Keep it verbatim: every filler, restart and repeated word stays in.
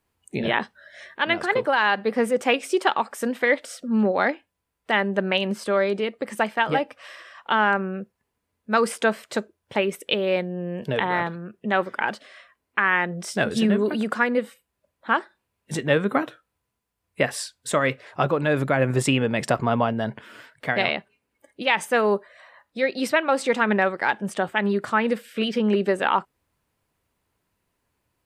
You know? Yeah. And, and I'm kind of cool. glad because it takes you to Oxenfurt more than the main story did, because I felt yeah. like um, most stuff took place in Novigrad. Um, Novigrad. And no, you Novigrad? you kind of... Huh? Is it Novigrad? Yes. Sorry. I got Novigrad and Vizima mixed up in my mind then. Carry yeah, on. Yeah. yeah, so you're, you spend most of your time in Novigrad and stuff, and you kind of fleetingly visit Oxenfurt.